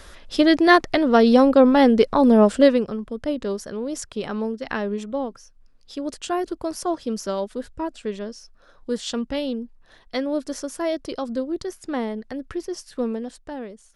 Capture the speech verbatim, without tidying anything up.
He did not envy younger men the honor of living on potatoes and whiskey among the Irish bogs. He would try to console himself with partridges, with champagne, and with the society of the wittiest men and prettiest women of Paris.